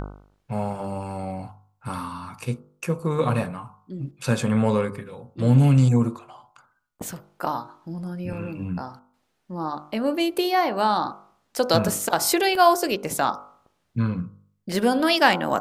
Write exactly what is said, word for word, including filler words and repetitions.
あーあー、結局、あれやな。うん。最初に戻るけど、うん。ものによるかな。そっか。ものにうんよるんうん。か。まあ、エムビーティーアイ は、ちょっとうん。私さ、種類が多すぎてさ、うん。自分の以外の